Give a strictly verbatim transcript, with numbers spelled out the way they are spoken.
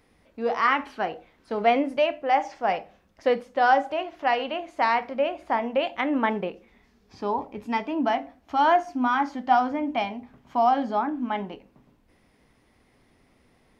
You add five. So Wednesday plus five. So it's Thursday, Friday, Saturday, Sunday and Monday. So it's nothing but first March two thousand ten falls on Monday.